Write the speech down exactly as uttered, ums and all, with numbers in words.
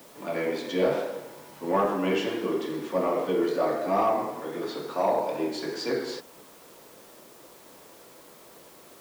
My name is Jeff. For more information, go to fun auto fitters dot com or give us a call at eight six six,